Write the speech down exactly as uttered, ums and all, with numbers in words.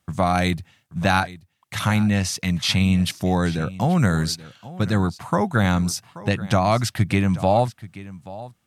provide that kindness and change for their owners, but there were programs that dogs could get involved